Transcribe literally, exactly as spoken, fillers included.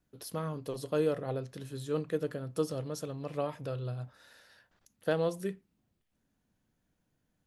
بتسمعها وانت صغير على التلفزيون كده، كانت تظهر مثلا مرة واحدة ولا؟ فاهم قصدي؟